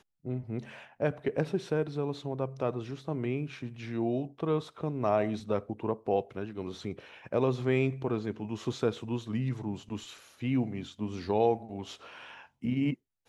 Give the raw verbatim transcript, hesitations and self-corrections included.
Uhum. É, porque essas séries elas são adaptadas justamente de outros canais da cultura pop, né? Digamos assim. Elas vêm, por exemplo, do sucesso dos livros, dos filmes, dos jogos.